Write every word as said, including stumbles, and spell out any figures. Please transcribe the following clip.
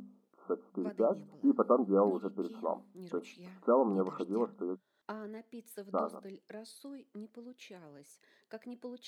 кстати, перепять, и потом делал уже перед сном. То есть в целом мне выходило, что я... А напиться вдосталь росой не получалось, как не получалось.